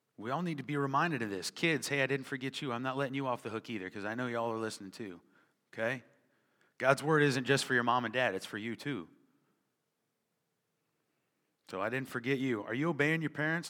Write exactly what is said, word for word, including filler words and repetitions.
We all need to be reminded of this. Kids, hey, I didn't forget you. I'm not letting you off the hook either because I know y'all are listening too, okay? God's word isn't just for your mom and dad. It's for you too. So I didn't forget you. Are you obeying your parents?